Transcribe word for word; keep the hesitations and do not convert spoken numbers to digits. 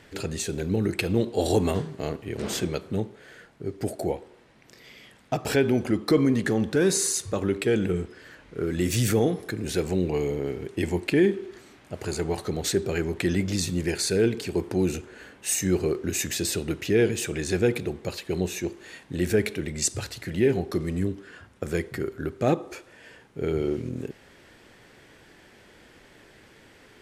traditionnellement le canon romain, hein, et on sait maintenant euh, pourquoi. Après donc le communicantes, par lequel euh, les vivants que nous avons euh, évoqués, après avoir commencé par évoquer l'Église universelle qui repose sur le successeur de Pierre et sur les évêques, donc particulièrement sur l'évêque de l'Église particulière en communion avec le pape. Euh,